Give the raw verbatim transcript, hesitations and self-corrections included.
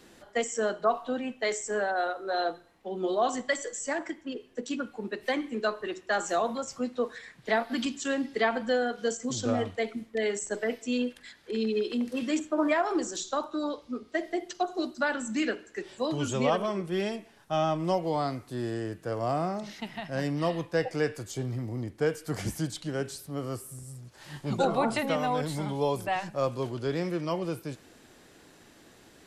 Те са доктори, те са пулмолози, те са всякакви такива компетентни доктори в тази област, които трябва да ги чуем, трябва да, да слушаме да. техните съвети и, и, и да изпълняваме, защото те, те точно от това разбират. Какво Пожелавам ви а, много антитела и много те клетъчен имунитет. Тук всички вече сме в... обучени научно. Да. Благодарим ви много да сте...